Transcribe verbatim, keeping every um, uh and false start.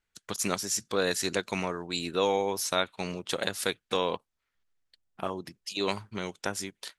pues no sé si puede decirle como ruidosa, con mucho efecto auditivo. Me gusta así.